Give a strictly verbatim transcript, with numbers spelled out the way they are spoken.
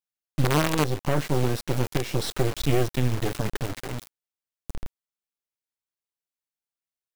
Below is a partial list of official scripts used in different countries.